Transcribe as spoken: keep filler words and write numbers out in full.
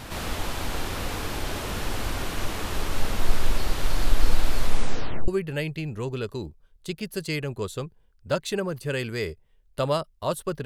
Covid nineteen రోగులకు చికిత్స చేయడం కోసం దక్షిణ మధ్య రైల్వే తమ ఆసుపత్రి